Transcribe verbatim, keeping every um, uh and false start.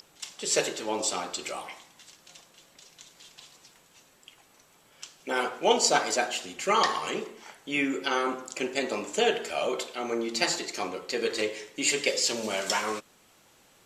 Just set it to one side to dry. Now, once that is actually dry, you um, can paint on the third coat, and when you test its conductivity, you should get somewhere around